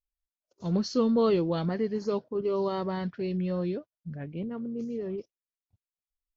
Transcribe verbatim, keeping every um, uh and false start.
Omusumba oyo bw'amaliriza okulyowa abantu emyoyo ng'agenda mu nnimiro ye.